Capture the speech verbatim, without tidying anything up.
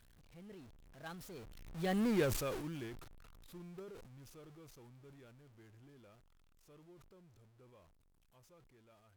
Henry Ramsay यांनी याचा उल्लेख सुंदर निसर्ग सौंदर्याने वेढलेला सर्वोत्तम धबधबा असा केला आहे.